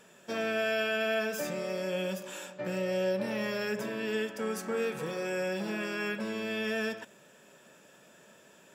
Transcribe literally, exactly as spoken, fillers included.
Benedictus qui venit